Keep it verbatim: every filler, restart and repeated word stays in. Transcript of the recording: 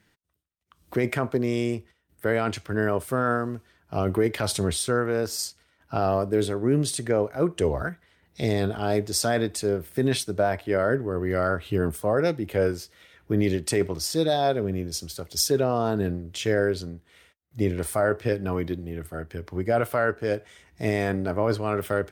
Great company, very entrepreneurial firm, uh, great customer service. Uh, there's a rooms to go outdoor. And I decided to finish the backyard where we are here in Florida because we needed a table to sit at and we needed some stuff to sit on and chairs and needed a fire pit. No, we didn't need a fire pit, but we got a fire pit. And I've always wanted a fire pit.